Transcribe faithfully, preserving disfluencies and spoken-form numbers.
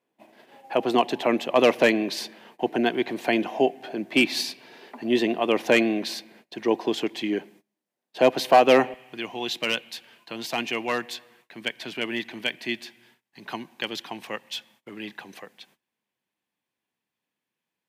Help us not to turn to other things, hoping that we can find hope and peace, and using other things to draw closer to you. So help us, Father, with your Holy Spirit, to understand your word, convict us where we need convicted, and com- give us comfort where we need comfort.